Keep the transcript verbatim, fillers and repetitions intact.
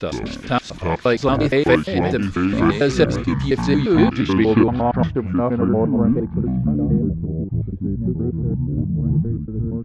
Like some if as if you do